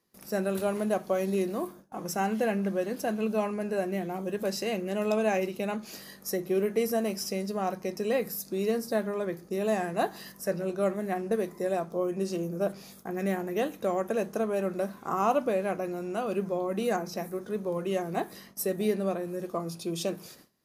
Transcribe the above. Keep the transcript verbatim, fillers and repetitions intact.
Central government appoint ചെയ്യുന്നു. അവസാനത്തെ രണ്ട് പേരും സെൻട്രൽ ഗവൺമെൻറ് തന്നെയാണ്. അവർ പക്ഷേ എങ്ങനെയുള്ളവരായിരിക്കണം? സെക്യൂരിറ്റീസ് ആൻഡ് എക്സ്ചേഞ്ച് മാർക്കറ്റിലെ എക്സ്പീരിയൻസ്ഡ് ആയിട്ടുള്ള വ്യക്തികളെയാണ് സെൻട്രൽ ഗവൺമെൻറ് രണ്ട് വ്യക്തികളെ അപ്പോയിൻറ്റ് ചെയ്യുന്നത്. അങ്ങനെയാണെങ്കിൽ ടോട്ടൽ എത്ര പേരുണ്ട്? ആറ് പേരടങ്ങുന്ന ഒരു ബോഡിയാണ്, സ്റ്റാറ്റ്യൂട്ടറി ബോഡിയാണ് സെബി എന്ന് പറയുന്ന ഒരു കോൺസ്റ്റിറ്റ്യൂഷൻ.